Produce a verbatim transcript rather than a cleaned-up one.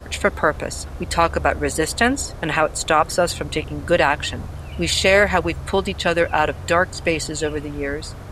For purpose. We talk about resistance and how it stops us from taking good action. We share how we've pulled each other out of dark spaces over the years